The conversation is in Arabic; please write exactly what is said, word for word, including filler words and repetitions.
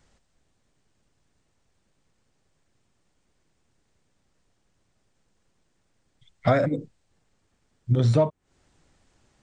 ح- بالظبط.